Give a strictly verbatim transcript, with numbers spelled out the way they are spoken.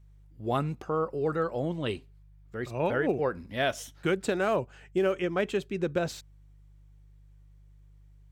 One per order only. Very, oh, very important. Yes. Good to know. You know, it might just be the best